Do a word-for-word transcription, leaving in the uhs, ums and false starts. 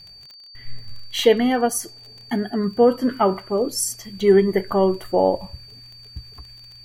Shemya was an important outpost during the Cold War.